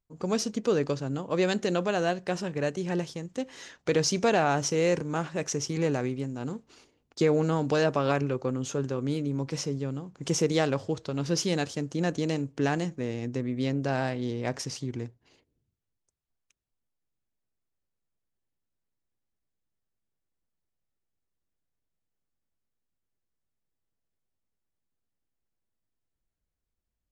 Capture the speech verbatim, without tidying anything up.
Como ese tipo de cosas, ¿no? Obviamente no para dar casas gratis a la gente, pero sí para hacer más accesible la vivienda, ¿no? Que uno pueda pagarlo con un sueldo mínimo, qué sé yo, ¿no? Que sería lo justo. No sé si en Argentina tienen planes de, de vivienda eh, accesible.